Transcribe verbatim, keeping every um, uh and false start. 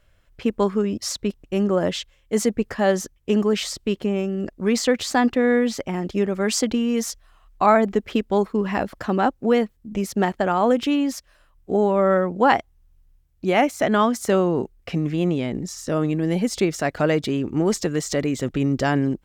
people who speak English? Is it because English-speaking research centers and universities are the people who have come up with these methodologies, or what? Yes, and also convenience. So, you know, in the history of psychology, most of the studies have been done